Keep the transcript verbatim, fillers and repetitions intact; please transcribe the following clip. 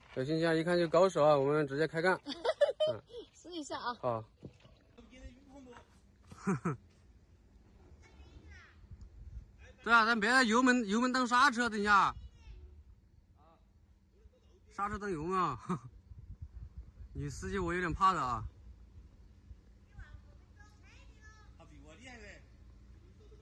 小新家一看就高手啊，我们直接开干。嗯、试一下啊。好。对啊，咱别油门油门当刹车，等一下。刹车当油门啊！女司机我有点怕的啊。他比我厉害呗。